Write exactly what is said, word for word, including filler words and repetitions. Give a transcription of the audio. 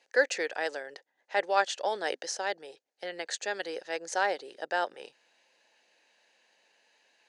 Gertrude, I learned, had watched all night beside me, in an extremity of anxiety about me.